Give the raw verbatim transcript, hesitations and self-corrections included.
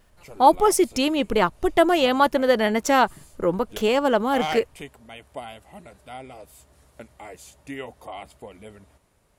Opposite team இப்படி அப்பட்டமா ஏமாத்துனத நினைச்சா ரொம்ப கேவலமா இருக்கு.